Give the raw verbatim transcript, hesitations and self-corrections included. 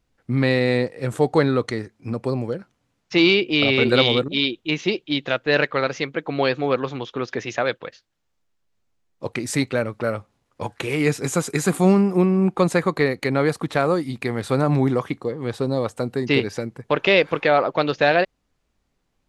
Me enfoco en lo que no puedo mover Sí, para y, aprender a y, moverlo. y, y sí, y trate de recordar siempre cómo es mover los músculos que sí sabe, pues. Ok, sí, claro, claro. Ok, es, esas- ese fue un, un consejo que, que no había escuchado y que me suena muy lógico, ¿eh? Me suena bastante Sí. interesante. ¿Por qué? Porque ahora, cuando usted haga